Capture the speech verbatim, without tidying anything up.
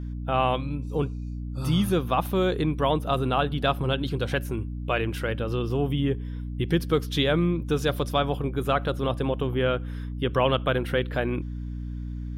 Ähm, und oh. diese Waffe in Browns Arsenal, die darf man halt nicht unterschätzen bei dem Trade. Also so wie, wie Pittsburghs G M das ja vor zwei Wochen gesagt hat, so nach dem Motto, wir, hier Brown hat bei dem Trade keinen